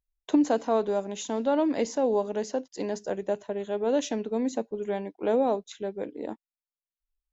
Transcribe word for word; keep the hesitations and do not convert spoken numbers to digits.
თუმცა თავადვე აღნიშნავდა, რომ ესა უაღრესად წინასწარი დათარიღება და შემდგომი საფუძვლიანი კვლევა აუცილებელია.